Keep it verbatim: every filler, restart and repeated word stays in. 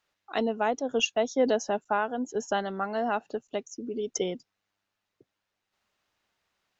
Eine weitere Schwäche des Verfahrens ist seine mangelhafte Flexibilität.